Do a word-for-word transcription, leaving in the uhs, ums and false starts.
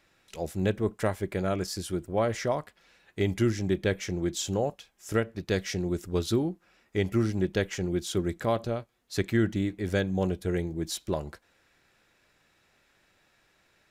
of network traffic analysis with Wireshark, intrusion detection with Snort, threat detection with Wazoo, intrusion detection with Suricata, security event monitoring with Splunk.